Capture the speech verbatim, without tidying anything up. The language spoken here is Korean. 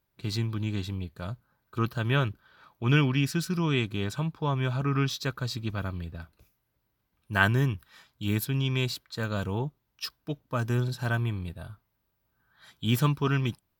계신 분이 계십니까? 그렇다면 오늘 우리 스스로에게 선포하며 하루를 시작하시기 바랍니다. 나는 예수님의 십자가로 축복받은 사람입니다. 이 선포를